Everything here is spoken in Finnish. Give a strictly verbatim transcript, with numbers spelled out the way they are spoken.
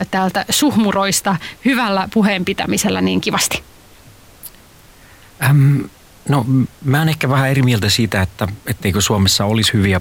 täältä suhmuroista hyvällä puheenpitämisellä niin kivasti? Ähm, no mä oon ehkä vähän eri mieltä siitä, että etteikö Suomessa olisi hyviä